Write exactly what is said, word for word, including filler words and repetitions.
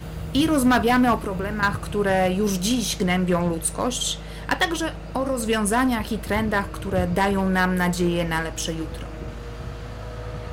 i rozmawiamy o problemach, które już dziś gnębią ludzkość, a także o rozwiązaniach i trendach, które dają nam nadzieję na lepsze jutro.